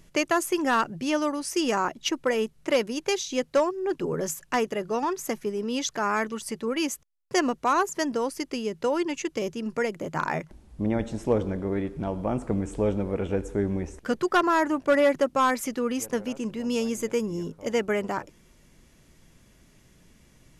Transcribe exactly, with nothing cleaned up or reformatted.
Tetasi nga Bielorusia, që prej tre vitesh jeton në Durrës. Ai tregon se fillimisht ka ardhur si turist dhe më pas vendosi të jetojë në qytetin bregdetar. Мне очень сложно говорить на албанском и сложно выражать свои мысли. Këtu kam ardhur për herë të parë si turist në vitin dy mijë e njëzet e një dhe brenda